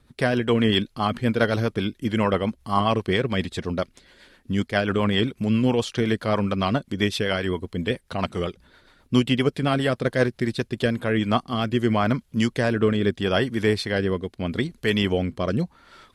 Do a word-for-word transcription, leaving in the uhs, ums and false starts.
കാലിഡോണിയയിൽ ആഭ്യന്തര കലഹത്തിൽ ഇതിനോടകം ആറ് പേർ മരിച്ചിട്ടുണ്ട്. ന്യൂ കാലിഡോണിയയിൽ മുന്നൂറ് ഓസ്ട്രേലിയക്കാർ ഉണ്ടെന്നാണ് വിദേശകാര്യവകുപ്പിന്റെ കണക്കുകൾ. നൂറ്റി ഇരുപത്തിനാല് യാത്രക്കാരെ തിരിച്ചെത്തിക്കാൻ കഴിയുന്ന ആദ്യ വിമാനം ന്യൂ കാലിഡോണിയയിലെത്തിയതായി വിദേശകാര്യവകുപ്പ് മന്ത്രി പെനി വോങ് പറഞ്ഞു.